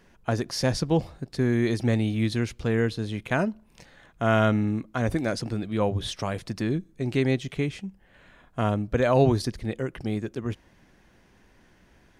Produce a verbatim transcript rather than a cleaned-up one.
as accessible to as many users, players as you can. Um, and I think that's something that we always strive to do in game education. Um, but it always did kind of irk me that there were